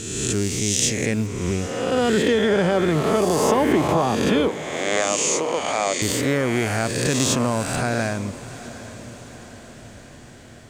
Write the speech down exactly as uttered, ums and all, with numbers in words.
And we understand you're going to have an incredible selfie prop, too. Here we have traditional Thailand